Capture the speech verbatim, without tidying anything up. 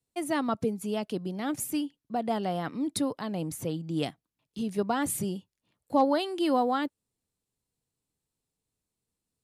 eza mapenzi yake binafsi badala ya mtu anayemsaidia. Hivyo basi, kwa wengi wa watu